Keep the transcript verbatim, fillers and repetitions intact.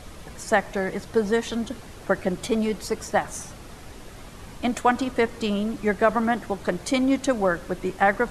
sector is positioned for continued success. In twenty fifteen, your government will continue to work with the agri